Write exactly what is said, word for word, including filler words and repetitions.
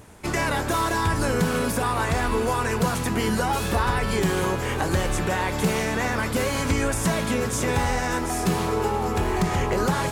That I thought I'd lose, all I ever wanted was to be loved by you. I let you back in and I gave you a second chance.